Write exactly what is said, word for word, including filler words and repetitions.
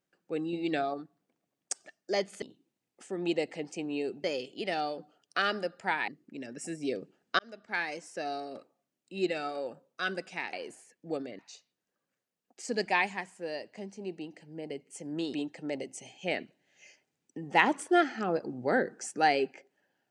when you, you know, let's say for me to continue, say, you know, I'm the prize, you know, this is you. I'm the prize, so, you know, I'm the prize woman. So the guy has to continue being committed to me, being committed to him. That's not how it works. Like,